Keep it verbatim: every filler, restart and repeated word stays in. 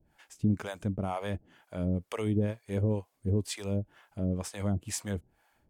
s tím klientem právě projde jeho, jeho cíle, vlastně jeho nějaký směr